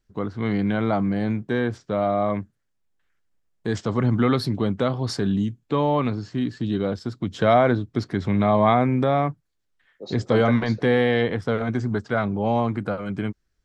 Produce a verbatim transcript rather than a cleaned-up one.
¿Cuál se me viene a la mente? Está, está, por ejemplo, Los cincuenta de Joselito. No sé si, si llegaste a escuchar. Eso, pues, que es una banda. Los Está cincuenta Joselito. obviamente, está obviamente Silvestre Dangond, que también tiene